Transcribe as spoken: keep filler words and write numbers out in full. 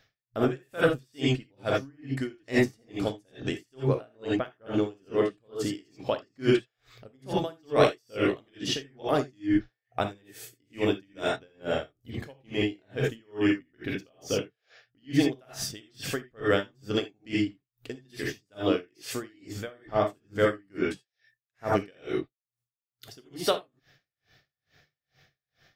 I'm a bit fed up of seeing people have really good entertaining content. They've still got that annoying background noise, the audio quality isn't quite good. I've been told mine's right, so I'm going to show you what I do, and then if, if you want to do that, then uh, you can copy me, and hopefully your audio will be good as well. So we're using Audacity, which is a free program. The link will be in the description to download. It's free, it's very powerful, it's very good. Have a go. So when we start